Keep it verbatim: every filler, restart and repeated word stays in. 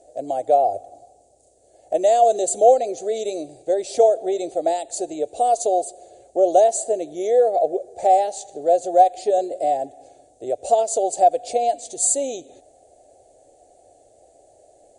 and my God. And now in this morning's reading, very short reading from Acts of the Apostles, we're less than a year past the resurrection, and the apostles have a chance to see